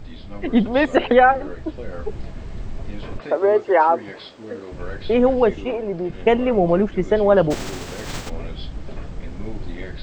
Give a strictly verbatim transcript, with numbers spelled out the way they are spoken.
يتمسح يعني. ماشي يا عم. ايه هو الشيء اللي بيتكلم ومالوش لسان ولا بق؟